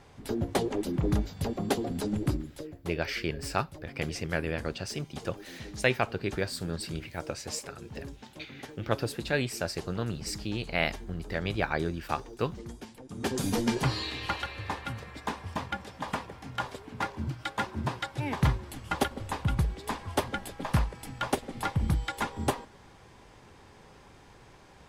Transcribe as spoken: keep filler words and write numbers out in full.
della scienza, perché mi sembra di averlo già sentito, sta il fatto che qui assume un significato a sé stante. Un protospecialista, secondo Minsky, è un intermediario di fatto